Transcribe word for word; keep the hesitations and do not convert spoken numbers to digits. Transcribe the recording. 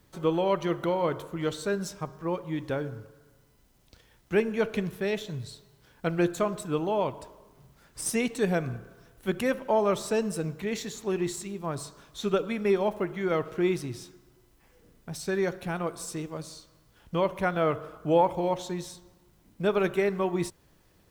to the Lord your God, for your sins have brought you down. Bring your confessions and return to the Lord. Say to him, forgive all our sins and graciously receive us, so that we may offer you our praises. Assyria cannot save us, nor can our war horses. Never again will we